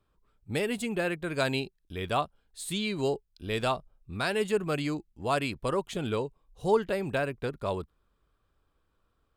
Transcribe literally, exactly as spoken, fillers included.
Managing director గాని లేదా CEO లేదా మేనేజర్ మరియు వారి పరోక్షంలో వోల్ టైమ్ డైరెక్టర్ కావచ్చు.